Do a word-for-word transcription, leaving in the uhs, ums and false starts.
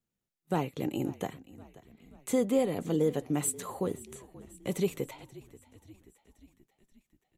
Verkligen inte. Tidigare var livet mest skit. Ett riktigt